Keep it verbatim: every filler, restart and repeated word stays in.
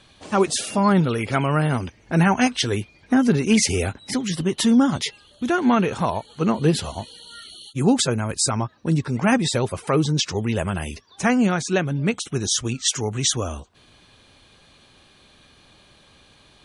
how it's finally come around, and how actually, now that it is here, it's all just a bit too much. We don't mind it hot, but not this hot. You also know it's summer when you can grab yourself a frozen strawberry lemonade. Tangy iced lemon mixed with a sweet strawberry swirl.